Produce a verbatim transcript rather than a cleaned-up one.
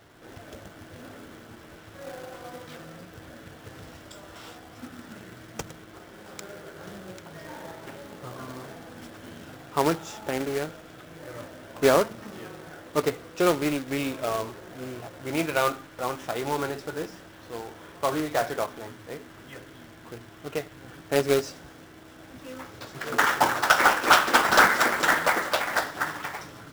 How much time do you have? Three hours? Okay, so we'll, we'll, um, we'll, we need around, around five more minutes for this, so probably we'll catch it offline, right? Yeah. Cool. Okay, thanks guys. Thank you.